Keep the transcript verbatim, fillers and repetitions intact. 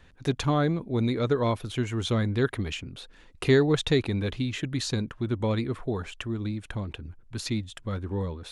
At the time when the other officers resigned their commissions, care was taken that he should be sent with a body of horse to relieve Taunton, besieged by the Royalists.